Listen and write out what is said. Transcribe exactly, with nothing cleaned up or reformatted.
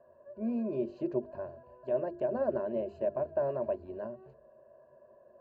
Nini Shichukta, Yana Yana Nane Shepartana Bayina.